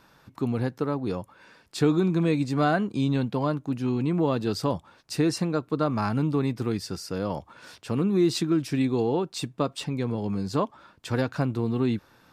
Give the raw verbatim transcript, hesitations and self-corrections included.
입금을 했더라고요. 적은 금액이지만 이 년 동안 꾸준히 모아져서 제 생각보다 많은 돈이 들어있었어요. 저는 외식을 줄이고 집밥 챙겨 먹으면서 절약한 돈으로